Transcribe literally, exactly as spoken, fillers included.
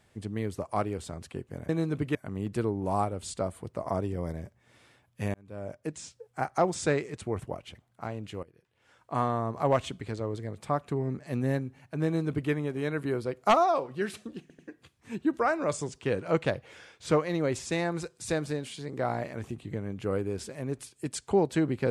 To me, it was the audio soundscape in it. And in the beginning, I mean, he did a lot of stuff with the audio in it. And uh, it's, I, I will say it's worth watching. I enjoyed it. Um, I watched it because I was going to talk to him. And then, and then in the beginning of the interview, I was like, oh, you're, you're Brian Russell's kid. Okay. So anyway, Sam's, Sam's an interesting guy, and I think you're going to enjoy this. And it's, it's cool too, because